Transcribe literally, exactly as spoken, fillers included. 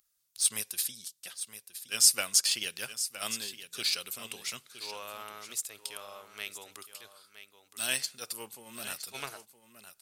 som heter Fika, som heter Fika. Det är en svensk kedja. En svensk kedja. Kursade för något år sedan. Då misstänker jag med en gång Brooklyn. Nej, detta var på Manhattan. På Manhattan.